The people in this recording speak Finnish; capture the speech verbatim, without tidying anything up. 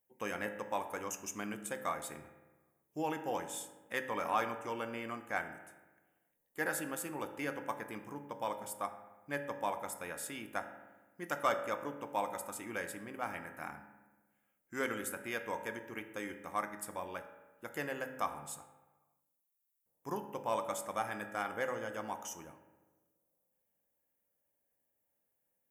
brutto- ja nettopalkka joskus mennyt sekaisin. Huoli pois, et ole ainut, jolle niin on käynyt. Keräsimme sinulle tietopaketin bruttopalkasta, nettopalkasta ja siitä, mitä kaikkea bruttopalkastasi yleisimmin vähennetään. Hyödyllistä tietoa kevytyrittäjyyttä harkitsevalle ja kenelle tahansa. Bruttopalkasta vähennetään veroja ja maksuja.